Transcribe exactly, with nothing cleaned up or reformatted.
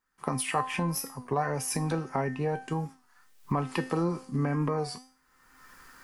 constructions apply a single idea to multiple members.